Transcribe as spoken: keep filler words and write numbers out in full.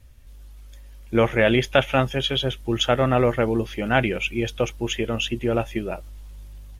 Los realistas franceses expulsaron a los revolucionarios y estos pusieron sitio a la ciudad.